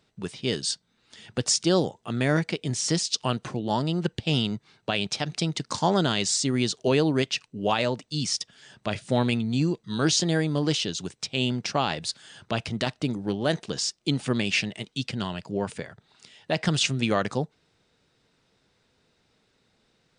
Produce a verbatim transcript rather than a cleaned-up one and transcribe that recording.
with his. But still, America insists on prolonging the pain by attempting to colonize Syria's oil-rich Wild East, by forming new mercenary militias with tame tribes, by conducting relentless information and economic warfare. That comes from the article